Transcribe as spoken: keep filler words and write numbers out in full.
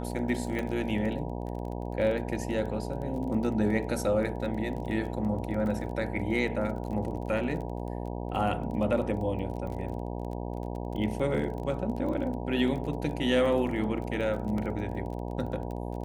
opción de ir subiendo de niveles cada vez que hacía cosas, en un mundo donde había cazadores también, y ellos como que iban a ciertas grietas, como portales, a matar demonios también. Y fue bastante bueno, pero llegó un punto en que ya me aburrió porque era muy repetitivo.